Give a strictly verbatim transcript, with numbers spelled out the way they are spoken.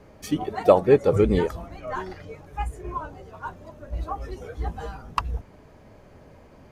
Les filles tardaient à venir.